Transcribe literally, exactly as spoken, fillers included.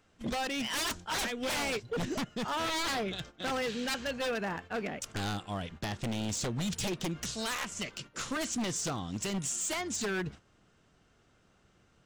buddy. I will. Alright. No, it has nothing to do with that. Okay. Uh, Alright, Bethany. So we've taken classic Christmas songs and censored